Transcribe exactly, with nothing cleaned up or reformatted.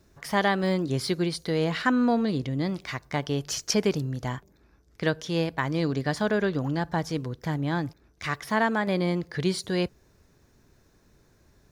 각 사람은 예수 그리스도의 한 몸을 이루는 각각의 지체들입니다. 그렇기에 만일 우리가 서로를 용납하지 못하면 각 사람 안에는 그리스도의